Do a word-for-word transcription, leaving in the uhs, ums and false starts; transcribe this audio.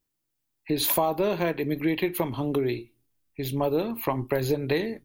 His father had immigrated from Hungary, his mother from present-day